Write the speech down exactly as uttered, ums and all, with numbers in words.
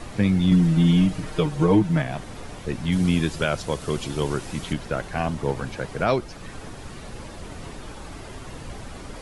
everything you need, the roadmap that you need as basketball coaches over at teach hoops dot com. Go over and check it out.